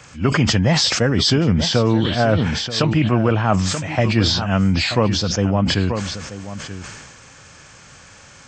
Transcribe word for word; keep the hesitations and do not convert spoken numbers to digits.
looking to nest very soon. So uh, some people will have hedges and shrubs that they want to